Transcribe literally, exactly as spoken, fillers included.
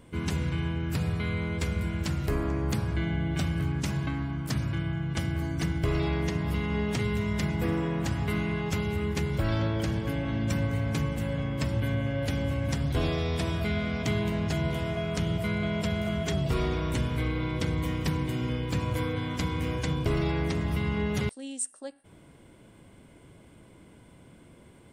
Please click